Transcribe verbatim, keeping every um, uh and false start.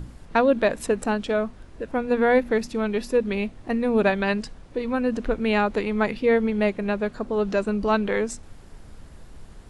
I would bet, said Sancho, that from the very first you understood me, and knew what I meant, but you wanted to put me out that you might hear me make another couple of dozen blunders.